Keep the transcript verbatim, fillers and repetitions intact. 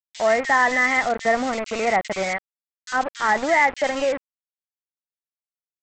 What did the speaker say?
Oil डालना है और गर्म होने के लिए रख देना है। अब आलू ऐड करेंगे।